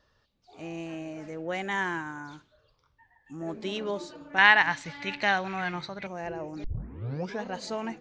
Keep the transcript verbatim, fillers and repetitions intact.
eh, de buenos motivos para asistir cada uno de nosotros a la U N E. Muchas razones